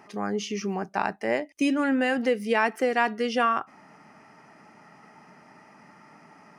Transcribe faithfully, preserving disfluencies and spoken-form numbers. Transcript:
patru ani și jumătate, stilul meu de viață era deja